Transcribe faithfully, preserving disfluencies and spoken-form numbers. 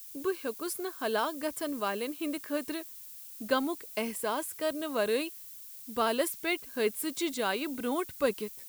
بہٕ ہیوٚکس نہٕ ہلاک گژھن والین ہنٛد خٲطرٕ غمک احساس کرنہٕ ورٲے بالس پیٹھ حٲدثٕچہِ جایہ برٛونٛٹھ پٔکتھ۔